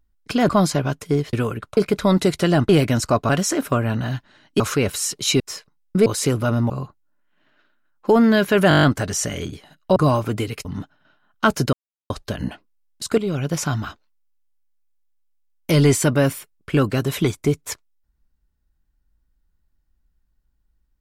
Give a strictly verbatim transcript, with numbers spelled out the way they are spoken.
klädd konservativ kirurg, vilket hon tyckte lämpliga egenskaper hade sig för henne i chefstjut vid Silva Memo. Hon förväntade sig och gav direktiv att dottern skulle göra detsamma. Elizabeth pluggade flitigt.